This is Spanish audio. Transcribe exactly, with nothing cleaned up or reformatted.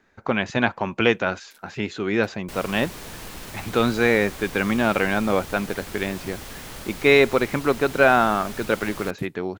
con escenas completas, así subidas a internet, entonces te termina arruinando bastante la experiencia. ¿Y qué, por ejemplo, qué otra, qué otra película así te gusta?